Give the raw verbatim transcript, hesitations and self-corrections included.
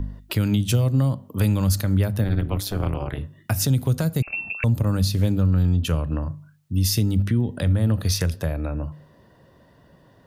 che ogni giorno vengono scambiate nelle borse valori, azioni quotate che si comprano e si vendono ogni giorno, di segni più e meno che si alternano.